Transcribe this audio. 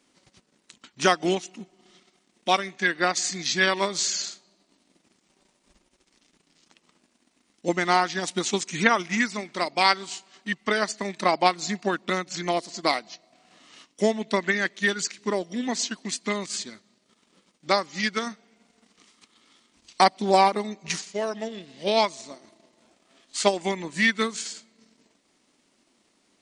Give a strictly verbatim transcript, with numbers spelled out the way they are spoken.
de agosto para entregar singelas homenagem às pessoas que realizam trabalhos e prestam trabalhos importantes em nossa cidade, como também aqueles que, por alguma circunstância da vida, atuaram de forma honrosa, salvando vidas